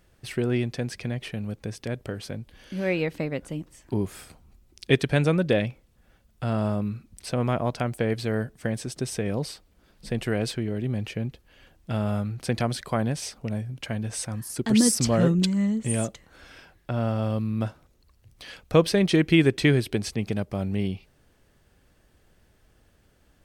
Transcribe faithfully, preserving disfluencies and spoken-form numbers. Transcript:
this really intense connection with this dead person. Who are your favorite saints? Oof. It depends on the day. Um, some of my all-time faves are Francis de Sales, Saint Therese, who you already mentioned, um, Saint Thomas Aquinas, when I'm trying to sound super I'm a smart. Thomist. Yeah. Um, Pope Saint J P the Second has been sneaking up on me.